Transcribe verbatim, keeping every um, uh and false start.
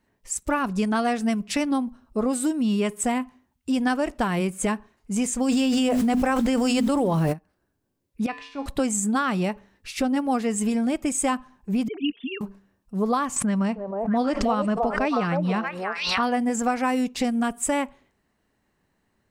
справді належним чином розуміє це і навертається зі своєї неправдивої дороги. Якщо хтось знає, що не може звільнитися від гріхів власними молитвами покаяння, але незважаючи на це,